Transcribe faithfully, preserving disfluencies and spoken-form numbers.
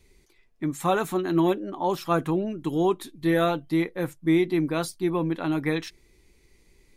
Im Falle von erneuten Ausschreitungen droht der D F B dem Gastgeber mit einer Geldstrafe.